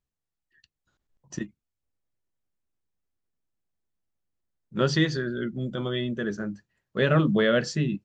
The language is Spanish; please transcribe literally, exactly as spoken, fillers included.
Sí. No, sí, es, es un tema bien interesante. Oye, Raúl, voy a ver si,